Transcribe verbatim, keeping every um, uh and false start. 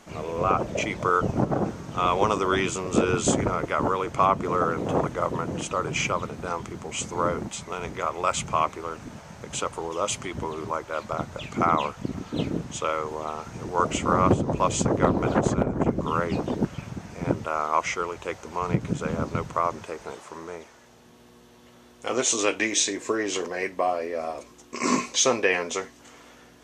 a lot cheaper. Uh, one of the reasons is, you know, it got really popular until the government started shoving it down people's throats. And then it got less popular, except for with us people who like that backup power. So uh, it works for us, and plus the government incentives are great. And uh, I'll surely take the money because they have no problem taking it from me. Now this is a D C freezer made by uh, Sundancer.